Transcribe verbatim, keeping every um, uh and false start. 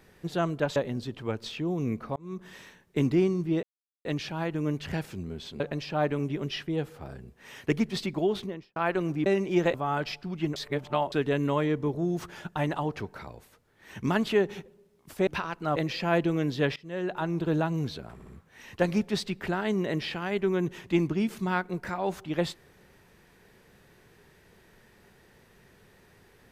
dass wir in Situationen kommen, in denen wir Entscheidungen treffen müssen, Entscheidungen, die uns schwerfallen. Da gibt es die großen Entscheidungen wie ihre Wahl, Studien, der neue Beruf, ein Autokauf. Manche Partner Entscheidungen sehr schnell, andere langsam. Dann gibt es die kleinen Entscheidungen, den Briefmarkenkauf, die Rest